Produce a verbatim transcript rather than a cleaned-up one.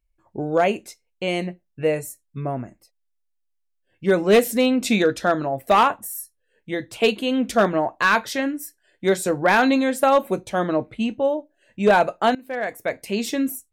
right in this moment. You're listening to your terminal thoughts. You're taking terminal actions. You're surrounding yourself with terminal people. You have unfair expectations